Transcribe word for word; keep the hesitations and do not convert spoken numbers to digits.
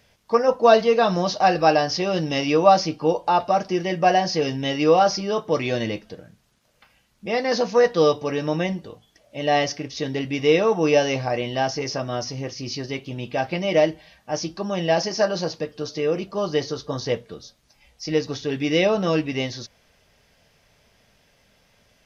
Con lo cual llegamos al balanceo en medio básico a partir del balanceo en medio ácido por ion-electrón. Bien, eso fue todo por el momento. En la descripción del video voy a dejar enlaces a más ejercicios de química general, así como enlaces a los aspectos teóricos de estos conceptos. Si les gustó el video, no olviden suscribirse.